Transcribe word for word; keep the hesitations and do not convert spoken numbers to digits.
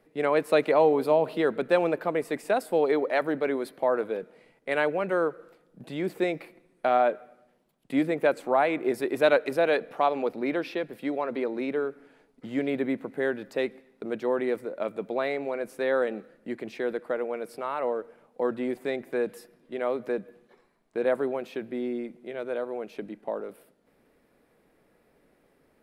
You know, it's like, oh, it was all here. But then when the company's successful, it, everybody was part of it. And I wonder, do you think, uh, do you think that's right? Is, it, is, that a, is that a problem with leadership? If you want to be a leader, you need to be prepared to take the majority of the, of the blame when it's there, and you can share the credit when it's not? Or, or do you think that, you know, that, that everyone should be, you know, that everyone should be part of